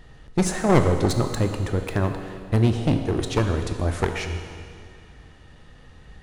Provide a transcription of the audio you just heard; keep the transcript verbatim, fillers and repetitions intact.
This, however, does not take into account any heat that was generated by friction.